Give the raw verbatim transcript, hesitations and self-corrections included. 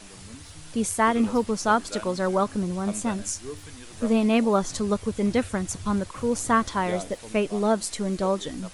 These sad and hopeless obstacles are welcome in one sense, for they enable us to look with indifference upon the cruel satires that fate loves to indulge in.